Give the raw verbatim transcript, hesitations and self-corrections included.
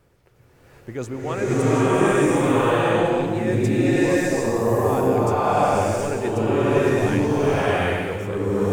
Because we wanted it to be convenient to